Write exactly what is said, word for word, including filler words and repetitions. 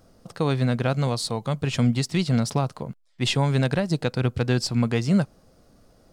сладкого виноградного сока, причем действительно сладкого. В пищевом винограде, который продается в магазинах,